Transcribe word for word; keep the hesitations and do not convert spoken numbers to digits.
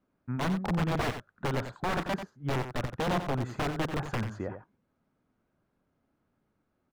Mancomunidad de las Cortes y el Cartero Judicial de Plasencia.